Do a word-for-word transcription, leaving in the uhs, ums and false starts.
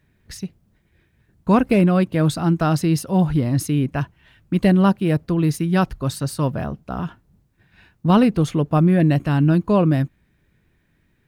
Korkein oikeus antaa siis ohjeen siitä, miten lakia tulisi jatkossa soveltaa. Valituslupa myönnetään noin kolmeen